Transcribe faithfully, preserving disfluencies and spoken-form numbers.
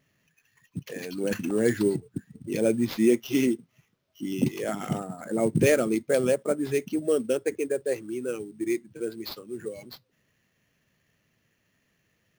é, não, é, não é jogo. E ela dizia que, que a, ela altera a Lei Pelé para dizer que o mandante é quem determina o direito de transmissão dos jogos.